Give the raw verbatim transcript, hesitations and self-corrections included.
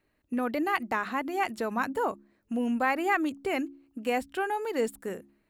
ᱱᱚᱸᱰᱮᱱᱟᱜ ᱰᱟᱦᱟᱨ ᱨᱮᱭᱟᱜ ᱡᱚᱢᱟᱜ ᱫᱚ ᱢᱩᱢᱵᱟᱭ ᱨᱮᱭᱟᱜ ᱢᱤᱫᱴᱟᱝ ᱜᱮᱥᱴᱨᱳᱱᱚᱢᱤ ᱨᱟᱹᱥᱠᱟᱹ ᱾